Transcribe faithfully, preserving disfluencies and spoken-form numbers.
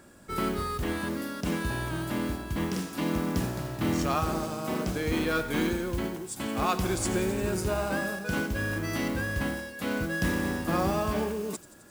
Já dei adeus à tristeza,